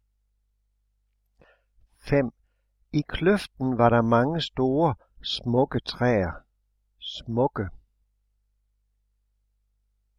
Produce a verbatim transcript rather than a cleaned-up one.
fem. I kløften var der mange store, smukke træer. Smukke.